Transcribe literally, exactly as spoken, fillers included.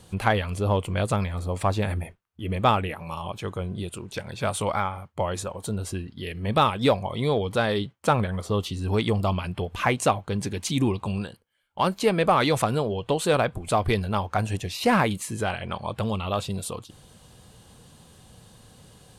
太阳之后准备要丈量的时候，发现哎没也没办法量嘛，就跟业主讲一下说啊，不好意思哦，真的是也没办法用哦，因为我在丈量的时候其实会用到蛮多拍照跟这个记录的功能。哦，既然没办法用，反正我都是要来补照片的，那我干脆就下一次再来弄哦，等我拿到新的手机。